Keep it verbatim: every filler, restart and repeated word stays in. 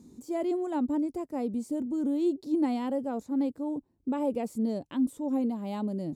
थियारि मुलाम्फानि थाखाय बिसोर बोरै गिनाय आरो गावस्रानायखौ बाहायगासिनो आं सहायनो हाया मोनो।